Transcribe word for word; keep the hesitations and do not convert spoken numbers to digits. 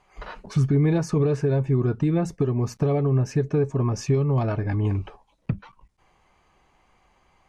Sus primeras obras eran figurativas, pero mostraban una cierta deformación o alargamiento.